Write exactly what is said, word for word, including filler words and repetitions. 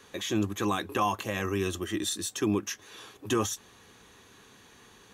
sections which are like dark areas, which is, is too much dust.